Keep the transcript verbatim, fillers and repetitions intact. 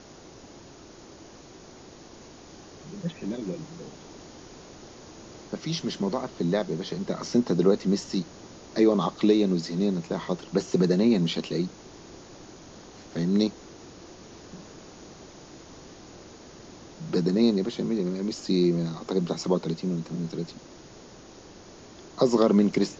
ماشي. لا لا لا مفيش، مش موضوع في اللعب يا باشا. انت اصل انت دلوقتي ميسي ايوه عقليا وذهنيا هتلاقيه حاضر، بس بدنيا مش هتلاقيه. فاهمني؟ بدنيا يا باشا ميسي اعتقد بتاع سبعة وتلاتين ولا تمانية وتلاتين، اصغر من كريستيانو.